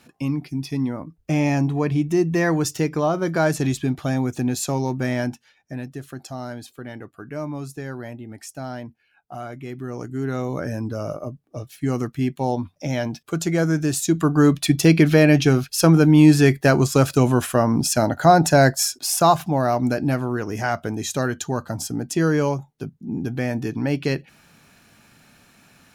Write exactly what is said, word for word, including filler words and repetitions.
in Continuum. And what he did there was take a lot of the guys that he's been playing with in his solo band and at different times. Fernando Perdomo's there, Randy McStein, uh, Gabriel Agudo, and uh, a, a few other people, and put together this super group to take advantage of some of the music that was left over from Sound of Contact's sophomore album that never really happened. They started to work on some material. The, the band didn't make it.